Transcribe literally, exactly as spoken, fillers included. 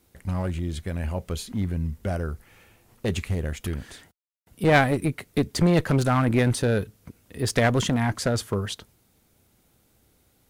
technology is going to help us even better educate our students? Yeah, it, it, it to me it comes down again to establishing access first.